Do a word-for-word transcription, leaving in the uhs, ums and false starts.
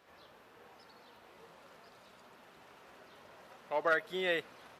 Olha o barquinho aí.